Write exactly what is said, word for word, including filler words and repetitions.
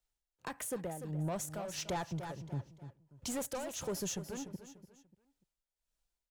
Achse Berlin-Moskau stärken könnten. Dieses deutsch-russische Bündnis